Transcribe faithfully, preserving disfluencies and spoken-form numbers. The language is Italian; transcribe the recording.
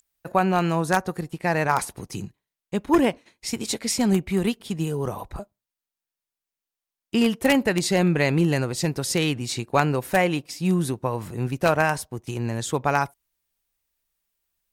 quando hanno osato criticare Rasputin. Eppure si dice che siano i più ricchi di Europa. Il trenta dicembre millenovecentosedici, quando Felix Yusupov invitò Rasputin nel suo palazzo